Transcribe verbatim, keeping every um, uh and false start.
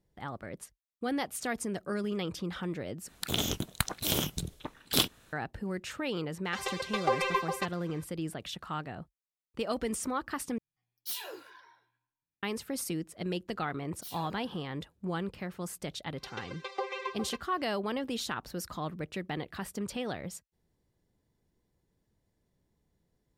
Alberts, one that starts in the early nineteen hundreds, who were trained as master tailors before settling in cities like Chicago. They opened small custom designs for suits and make the garments all by hand, one careful stitch at a time. In Chicago, one of these shops was called Richard Bennett Custom Tailors.